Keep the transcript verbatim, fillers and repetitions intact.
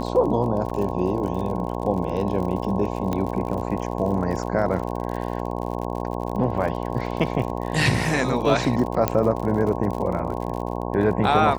funcionou, né? A T V, o gênero de comédia meio que definiu o que é um sitcom, mas, cara, não vai. não, não vai. Consegui passar da primeira temporada, cara. Eu já tentei ah, umas